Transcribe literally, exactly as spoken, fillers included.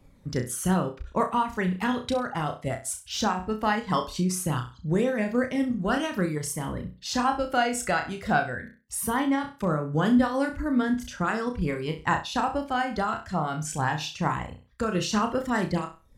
soap, or offering outdoor outfits, Shopify helps you sell. Wherever and whatever you're selling, Shopify's got you covered. Sign up for a one dollar per month trial period at shopify.com slash try. Go to shopify dot com